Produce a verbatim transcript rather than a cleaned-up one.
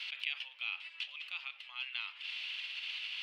क्या होगा, उनका हक मानना।